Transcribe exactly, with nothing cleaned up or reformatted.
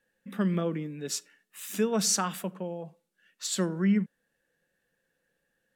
promoting this philosophical, cerebral